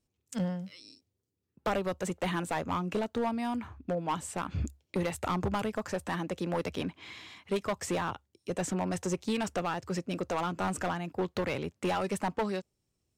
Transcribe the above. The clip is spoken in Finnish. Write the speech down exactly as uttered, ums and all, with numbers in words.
Mm. Pari vuotta sitten hän sai vankilatuomion muun muassa yhdestä ampumarikoksesta ja hän teki muitakin rikoksia. Ja tässä on mun mielestä tosi kiinnostavaa, että kun sitten niinku tavallaan tanskalainen kulttuurieliitti ja oikeastaan pohjois